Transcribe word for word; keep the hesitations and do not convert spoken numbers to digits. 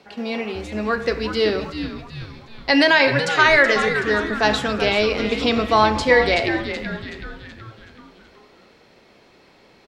communities and the work that we do. And then I retired as a career professional gay and became a volunteer gay.